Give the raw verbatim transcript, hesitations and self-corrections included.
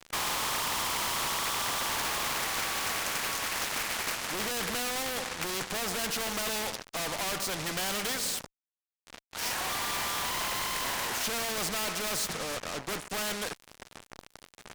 We gave Meryl the Presidential Medal of Arts and Humanities. Cheryl is not just a, a good friend,